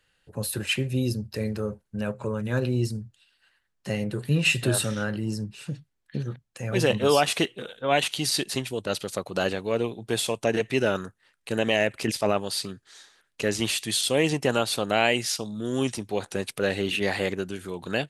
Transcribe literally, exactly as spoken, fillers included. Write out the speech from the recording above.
o construtivismo, tendo neocolonialismo, tendo É. institucionalismo. Tem Pois é, eu algumas. acho que eu acho que se, se a gente voltasse para a faculdade agora, o, o pessoal estaria pirando. Porque na minha época eles falavam assim, que as instituições internacionais são muito importantes para reger a regra do jogo, né?